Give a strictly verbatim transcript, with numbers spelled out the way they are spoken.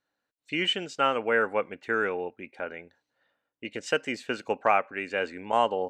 Fusion's not aware of what material we'll be cutting. You can set these physical properties as you model,